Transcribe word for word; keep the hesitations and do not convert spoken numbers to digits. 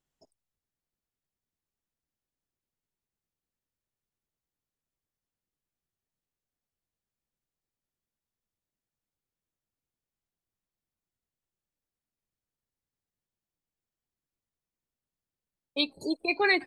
¿Y, y qué con el